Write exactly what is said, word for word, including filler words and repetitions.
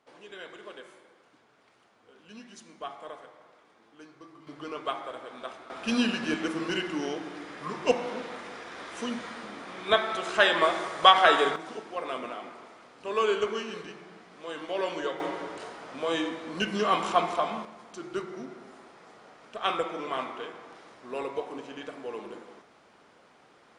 bu ñu demee ba di ko def li ñu gis mu baax te rafet lañ bëgg mu gën a baax te rafet ndax ki ñuy liggéeyal dafa mérité lu ëpp fuñ natt xayma baaxaay gi rek lu ko ëpp war naa mën a am te loolee la koy indi mooy mbooloo mu yokk mooy nit ñu am xam-xam te dëggu te ànd ak maanute loolu bokk na ci li tax mbooloo mu def